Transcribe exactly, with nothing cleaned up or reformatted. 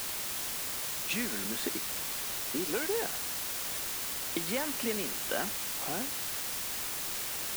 Julmusik? Gillar du det? Egentligen inte. Nej.